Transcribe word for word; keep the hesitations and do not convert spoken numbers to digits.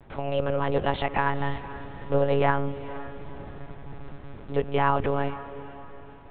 พรุ่งนี้มันมาหยุดราชการนะดูหรือยังหยุดยาวด้วย